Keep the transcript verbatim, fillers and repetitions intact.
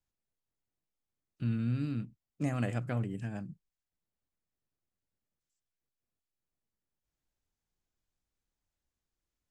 อืมแนวไหนครับเกาหลีทางนั้น